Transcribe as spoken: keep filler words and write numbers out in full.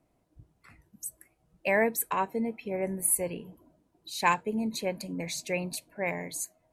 Arabs often appeared in the city, shopping and chanting their strange prayers